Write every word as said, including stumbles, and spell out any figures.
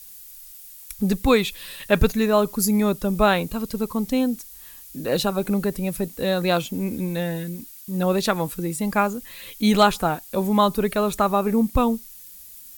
Depois, a patrulha dela cozinhou também, estava toda contente, achava que nunca tinha feito, aliás, n- não a deixavam fazer isso em casa, e lá está, houve uma altura que ela estava a abrir um pão,